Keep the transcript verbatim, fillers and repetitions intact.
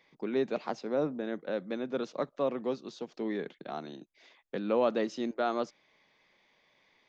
في كلية الحاسبات بنبقى بندرس أكتر جزء السوفت وير، يعني اللي هو دايسين بقى مثلا